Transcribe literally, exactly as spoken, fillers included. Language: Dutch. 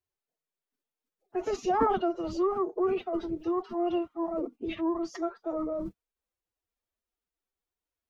Het is jammer dat er zoveel olifanten dood worden voor een ivore slachtoffer.